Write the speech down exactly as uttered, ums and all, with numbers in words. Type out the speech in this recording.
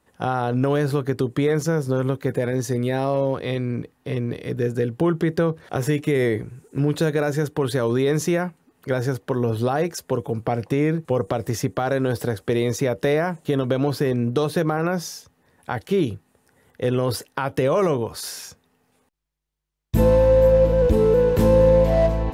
Uh, no es lo que tú piensas, no es lo que te han enseñado en, en, desde el púlpito. Así que muchas gracias por su audiencia. Gracias por los likes, por compartir, por participar en nuestra experiencia atea. Que nos vemos en dos semanas aquí en Los Ateólogos.